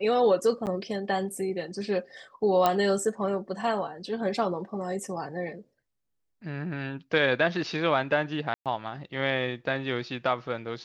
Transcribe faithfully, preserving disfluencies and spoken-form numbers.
因为我就可能偏单机一点，就是我玩的游戏朋友不太玩，就是很少能碰到一起玩的人。嗯，对，但是其实玩单机还好嘛，因为单机游戏大部分都是